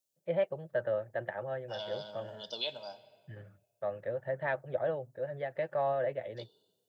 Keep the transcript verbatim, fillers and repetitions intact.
Cái hát cũng từ từ, tạm tạm thôi nhưng mà, kiểu, còn Ờ, tôi biết rồi mà. ừm, còn, kiểu, thể thao cũng giỏi luôn, kiểu, tham gia kéo co, đẩy gậy Tôi này.